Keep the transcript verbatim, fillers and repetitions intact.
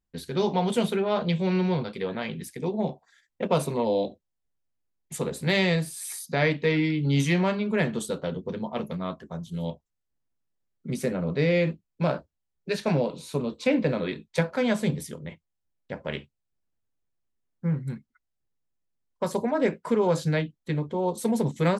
ですけど、まあ、もちろんそれは日本のものだけではないんですけども、やっぱその、そうですね、大体にじゅうまん人ぐらいの都市だったらどこでもあるかなって感じの店なので、まあ、で、しかも、そのチェーン店なので若干安いんですよね。やっぱり。うんうん。まあ、そこまで苦労はしないっていうのと、そもそもフランス